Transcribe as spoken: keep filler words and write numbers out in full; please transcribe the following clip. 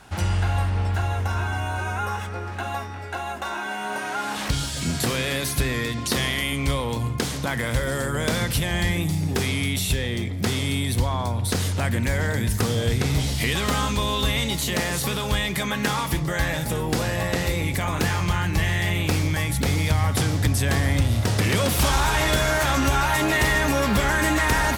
Twisted, tangled, like a hurricane. We shake these walls like an earthquake. Hear the rumble in your chest, feel the wind coming off your breath away. Calling out my name makes me hard to contain. You're fire, I'm lightning, we're burning at